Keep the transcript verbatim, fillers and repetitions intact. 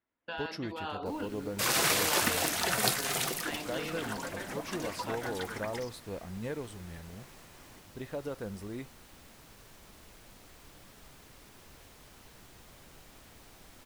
Počujte teda podobenstvo veľkého. Každému, kto počúva slovo o kráľovstve a nerozumie mu, prichádza ten zlý